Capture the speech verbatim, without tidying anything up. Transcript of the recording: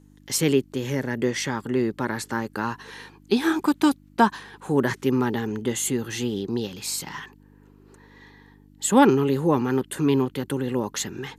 selitti herra de Charlie parasta aikaa. Ihanko totta, huudahti Madame de Surgy mielissään. Swan oli huomannut minut ja tuli luoksemme.